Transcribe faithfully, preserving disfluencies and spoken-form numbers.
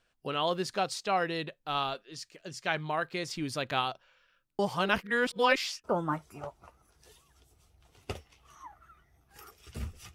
when all of this got started, uh, this, this guy Marcus, he was like a hunter. Oh my God.